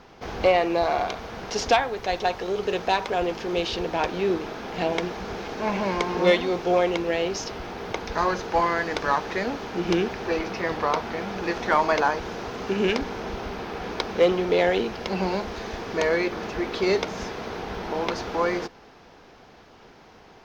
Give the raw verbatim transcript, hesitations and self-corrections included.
And uh, to start with, I'd like a little bit of background information about you, Helen. Mm-hmm. Where you were born and raised. I was born in Brockton, mm-hmm. raised here in Brockton, lived here all my life. Mm-hmm. Then you married? Mm-hmm. Married with three kids, oldest boys.